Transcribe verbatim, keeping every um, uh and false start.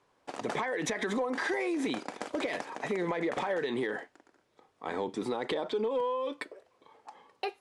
The pirate detector's going crazy. Look at it. I think there might be a pirate in here. I hope it's not Captain Hook. It's